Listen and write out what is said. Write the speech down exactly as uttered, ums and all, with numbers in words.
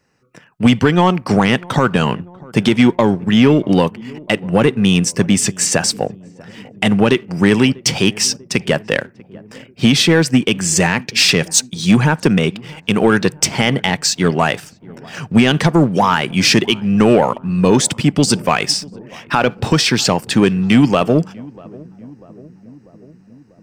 We bring on Grant Cardone to give you a real look at what it means to be successful and what it really takes to get there. He shares the exact shifts you have to make in order to ten X your life. We uncover why you should ignore most people's advice, how to push yourself to a new level,